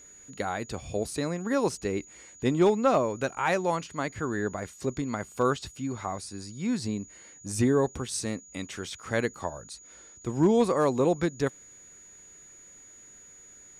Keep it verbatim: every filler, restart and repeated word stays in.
Guide to wholesaling real estate, then you'll know that I launched my career by flipping my first few houses using zero percent interest credit cards. The rules are a little bit different.